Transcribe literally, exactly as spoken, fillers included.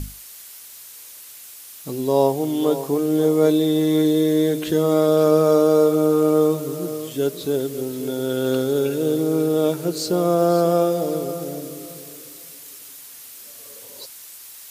اللهم كن لوليك حجة بن الحسن